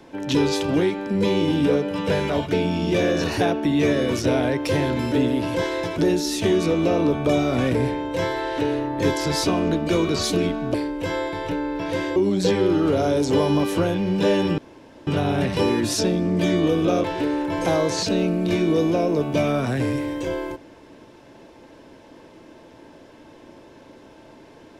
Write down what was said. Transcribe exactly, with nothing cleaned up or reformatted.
Just wake me up and I'll be as happy as I can be. This here's a lullaby, it's a song to go to sleep. Close your eyes while my friend and I here sing you a love. I'll sing you a lullaby.